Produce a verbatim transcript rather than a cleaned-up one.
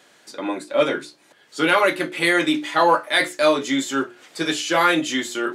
amongst others. So now I want to compare the Power X L juicer to the Shine juicer.